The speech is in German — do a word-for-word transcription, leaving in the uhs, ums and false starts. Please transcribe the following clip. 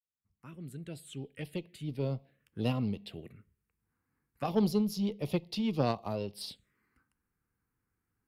Warum sind das so effektive Lernmethoden? Warum sind sie effektiver als